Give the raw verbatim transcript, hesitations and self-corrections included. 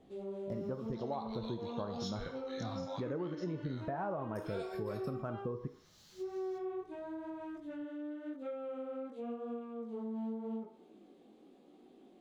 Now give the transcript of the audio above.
And it doesn't take a lot, especially if you're starting from nothing. Um, yeah, there wasn't anything bad on my credit score, and sometimes those things...